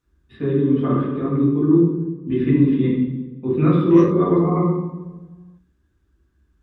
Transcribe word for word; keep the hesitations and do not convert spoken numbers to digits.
سالي ومش عارف الكلام ده كله بيفيدني في ايه. وفي نفس الوقت بقى بعرف